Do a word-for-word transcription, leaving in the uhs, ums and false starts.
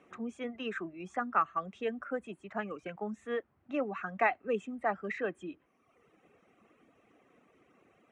重新隶属于香港航天科技集团有限公司，业务涵盖卫星载荷设计、